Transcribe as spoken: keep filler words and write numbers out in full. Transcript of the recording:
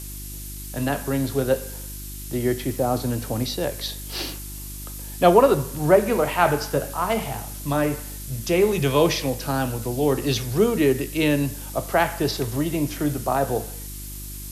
And that brings with it the year two thousand twenty-six. Now, one of the regular habits that I have, my daily devotional time with the Lord, is rooted in a practice of reading through the Bible